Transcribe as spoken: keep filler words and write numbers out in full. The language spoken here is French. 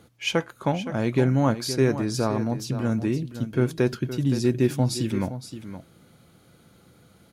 Chaque camp a également accès à des armes anti-blindées qui peuvent être utilisées défensivement.